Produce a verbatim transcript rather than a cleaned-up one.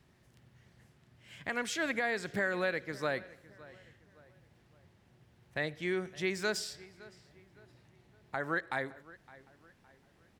And I'm sure the guy who's a paralytic is like, thank you, Jesus. I, re- I,